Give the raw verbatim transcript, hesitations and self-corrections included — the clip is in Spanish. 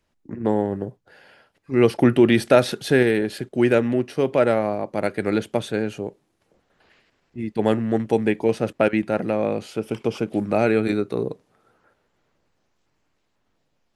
No, no. Los culturistas se, se cuidan mucho para, para que no les pase eso. Y toman un montón de cosas para evitar los efectos secundarios y de todo.